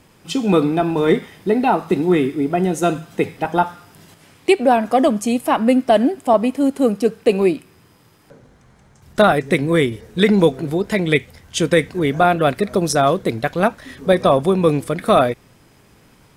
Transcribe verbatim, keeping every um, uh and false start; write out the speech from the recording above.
Chúc mừng năm mới, lãnh đạo Tỉnh ủy, Ủy ban Nhân dân tỉnh Đắk Lắk. Tiếp đoàn có đồng chí Phạm Minh Tấn, Phó Bí thư Thường trực Tỉnh ủy. Tại Tỉnh ủy, Linh mục Vũ Thanh Lịch, Chủ tịch Ủy ban Đoàn kết Công giáo tỉnh Đắk Lắk bày tỏ vui mừng phấn khởi